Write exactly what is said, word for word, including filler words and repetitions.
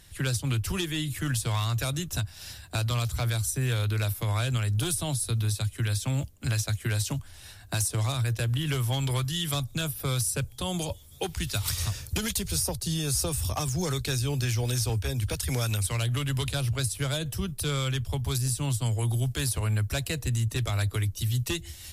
La circulation de tous les véhicules sera interdite dans la traversée de la forêt, dans les deux sens de circulation. La circulation sera rétablie le vendredi vingt-neuf septembre au plus tard. De multiples sorties s'offrent à vous à l'occasion des Journées européennes du patrimoine. Sur l'agglo du Bocage-Brest-Suret, toutes les propositions sont regroupées sur une plaquette éditée par la collectivité.